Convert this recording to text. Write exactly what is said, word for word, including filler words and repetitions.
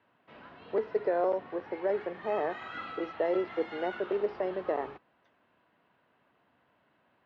With the girl with the raven hair, his days would never be the same again.